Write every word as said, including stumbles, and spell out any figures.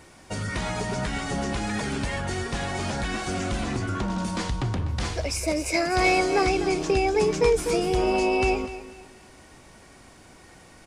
For some time I've been feeling fancy.